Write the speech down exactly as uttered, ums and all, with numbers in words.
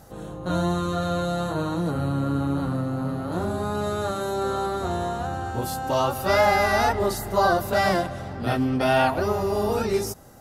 مصطفى مصطفى منبع